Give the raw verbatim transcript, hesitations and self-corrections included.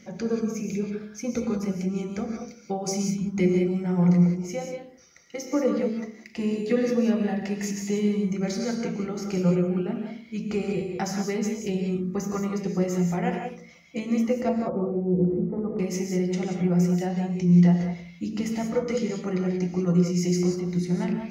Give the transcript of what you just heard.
a tu domicilio sin tu consentimiento o sin tener una orden judicial. Es por ello que yo les voy a hablar que existen diversos artículos que lo regulan y que a su vez eh, pues con ellos te puedes amparar. En este campo existe lo que es el derecho a la privacidad e intimidad y que está protegido por el artículo dieciséis constitucional.